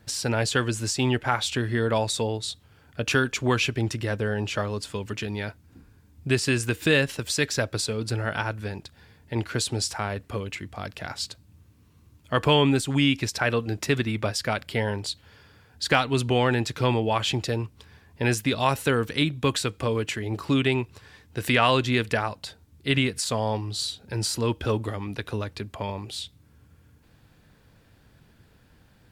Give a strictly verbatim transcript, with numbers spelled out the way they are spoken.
and I serve as the senior pastor here at All Souls, a church worshiping together in Charlottesville, Virginia. This is the fifth of six episodes in our Advent and Christmastide poetry podcast. Our poem this week is titled Nativity by Scott Cairns. Scott was born in Tacoma, Washington, and is the author of eight books of poetry, including The Theology of Doubt, Idiot Psalms, and Slow Pilgrim, the collected poems.